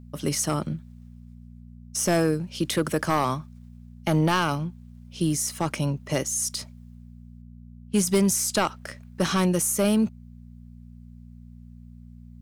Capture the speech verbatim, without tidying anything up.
lovely son. So he took the car, and now he's fucking pissed. He's been stuck behind the same